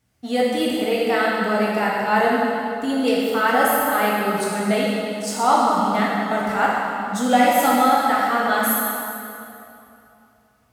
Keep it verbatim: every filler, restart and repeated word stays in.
यति धेरै काम गरेका कारण तिनले फारस आएको झन्डै छ महिना अर्थात् जुलाईसम्म ताहमास